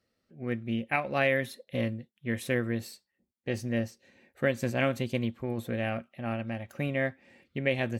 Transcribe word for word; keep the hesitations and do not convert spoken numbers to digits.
would be outliers in your service business. For instance, I don't take any pools without an automatic cleaner. You may have the